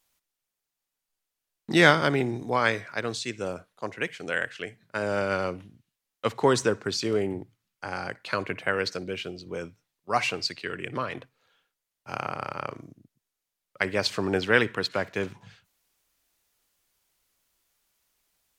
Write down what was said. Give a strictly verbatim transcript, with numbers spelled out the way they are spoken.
Yeah, I mean, why? I don't see the contradiction there, actually. Um, of course, they're pursuing uh, counter-terrorist ambitions with Russian security in mind. Um, I guess from an Israeli perspective,